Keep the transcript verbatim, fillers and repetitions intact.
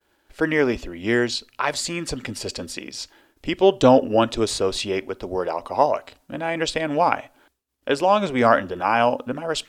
For nearly three years, I've seen some consistencies. People don't want to associate with the word alcoholic, and I understand why. As long as we aren't in denial, then my response